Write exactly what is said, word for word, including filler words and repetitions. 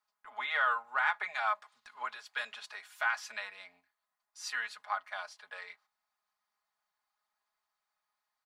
we are wrapping up what has been just a fascinating series of podcasts today.